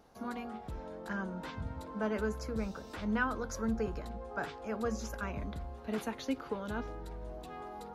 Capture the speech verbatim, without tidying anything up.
morning, um, but it was too wrinkly, and now it looks wrinkly again, but it was just ironed. But it's actually cool enough